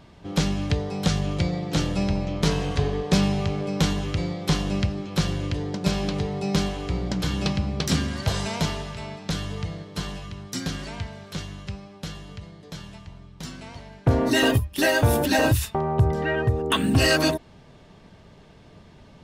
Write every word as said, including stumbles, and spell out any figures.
Left, left, left. I'm never